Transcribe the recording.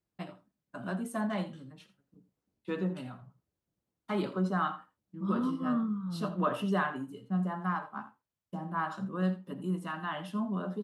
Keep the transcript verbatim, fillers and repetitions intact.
没有，等到第三代移民的时候，绝对没有。他也会像，如果就像像哦，我是这样理解，像加拿大的话，加拿大很多本地的加拿大人生活的非